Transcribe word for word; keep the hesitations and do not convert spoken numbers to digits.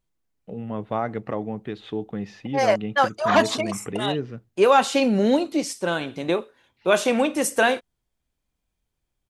uma vaga para alguma pessoa conhecida, É, alguém que não, ele eu conheça achei na estranho. empresa. Eu achei muito estranho, entendeu? Eu achei muito estranho.